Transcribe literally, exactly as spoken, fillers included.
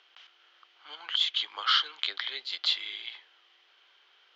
мультики машинки для детей.